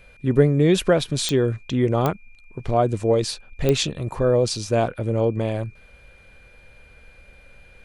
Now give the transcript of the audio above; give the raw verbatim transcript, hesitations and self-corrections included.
You bring news, perhaps, monsieur, do you not? Replied the voice, patient and querulous as that of an old man.